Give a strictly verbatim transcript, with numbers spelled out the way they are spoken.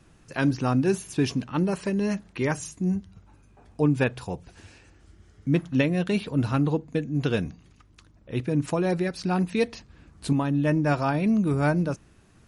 des Emslandes zwischen Anderfenne, Gersten und Wettrop. Mit Längerich und Handrup mittendrin. Ich bin Vollerwerbslandwirt. Zu meinen Ländereien gehören das